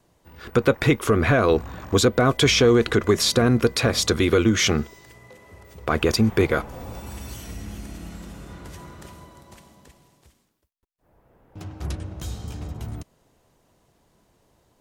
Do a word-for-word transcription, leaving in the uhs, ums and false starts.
But the pig from hell was about to show it could withstand the test of evolution by getting bigger.